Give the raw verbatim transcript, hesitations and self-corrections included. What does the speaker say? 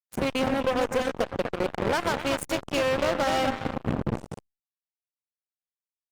Video में बहुत जल्द, तब तक के लिए अल्लाह हाफिज़, टेक केयर, बाय बाय।